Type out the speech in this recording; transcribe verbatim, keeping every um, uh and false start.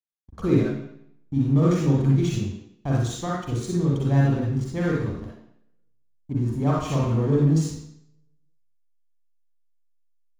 Clear, the emotional condition has a structure similar to that of a hysterical attack. It is the upshot of a reminiscence.